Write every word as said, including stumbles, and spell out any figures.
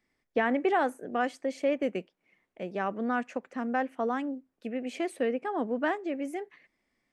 Yani, biraz başta şey dedik, eee, "Ya, bunlar çok tembel." falan gibi bir şey söyledik ama bu bence bizim